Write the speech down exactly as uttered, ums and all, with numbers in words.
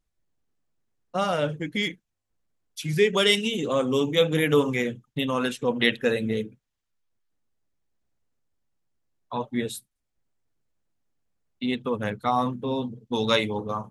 हाँ, क्योंकि चीजें बढ़ेंगी और लोग भी अपग्रेड होंगे, अपनी नॉलेज को अपडेट करेंगे। ऑब्वियस, ये तो है, काम तो होगा ही होगा।